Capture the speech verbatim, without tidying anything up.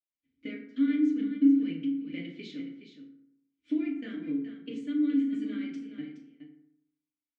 There are times when homeschooling can be beneficial. For example, if someone has an idea